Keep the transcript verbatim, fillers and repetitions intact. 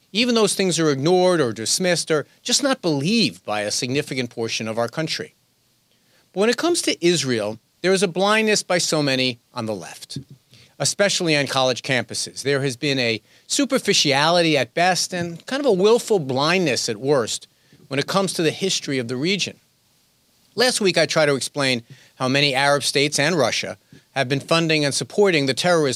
Even those things are ignored or dismissed or just not believed by a significant portion of our country. But when it comes to Israel, there is a blindness by so many on the left, especially on college campuses. There has been a superficiality at best and kind of a willful blindness at worst when it comes to the history of the region. Last week, I tried to explain how many Arab states and Russia have been funding and supporting the terrorism